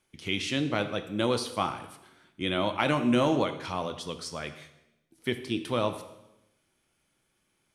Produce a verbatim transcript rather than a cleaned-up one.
education, but like Noah's five. You know, I don't know what college looks like fifteen, twelve,